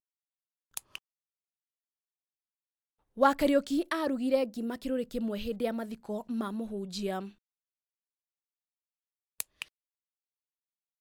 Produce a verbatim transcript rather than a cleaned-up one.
Wa Kariuki arugire ngima kiruri kimwe hindi ya mathiko ma muhunjia.